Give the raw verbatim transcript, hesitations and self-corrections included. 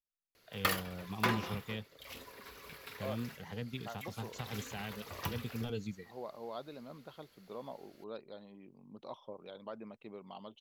آآ مأمون وشركاه، آه، تمام، الحاجات دي مع ص بُص ص هو صاحب السعادة، الحاجات دي كلّها لذيذة يعني. هو هو عادل إمام دخل في الدراما قري يعني متأخّر، يعني بعد ما كِبِر ما عملش